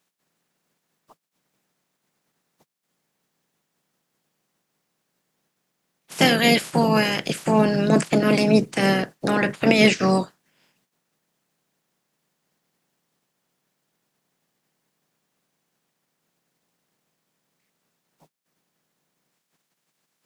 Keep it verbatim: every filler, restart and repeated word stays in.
C'est vrai, il faut, heu, il faut montrer nos limites, heu, dans le premier jour.